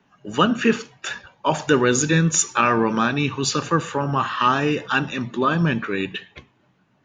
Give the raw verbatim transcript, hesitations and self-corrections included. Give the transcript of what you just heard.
One-fifth of the residents are Romani who suffer from a high unemployment rate.